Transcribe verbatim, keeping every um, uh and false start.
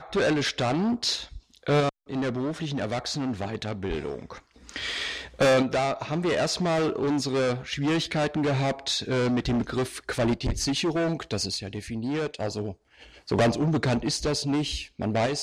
aktuelle Stand äh, in der beruflichen Erwachsenenweiterbildung. Äh, da haben wir erstmal unsere Schwierigkeiten gehabt äh, mit dem Begriff Qualitätssicherung. Das ist ja definiert, also so ganz unbekannt ist das nicht. Man weiß,